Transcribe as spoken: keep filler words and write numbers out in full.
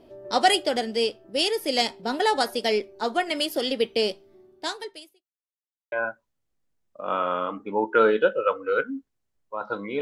அவரை தொடர்ந்து வேறு சில பங்களாவாசிகள் அவ்வண்ணமே சொல்லிவிட்டு தாங்கள் பேசி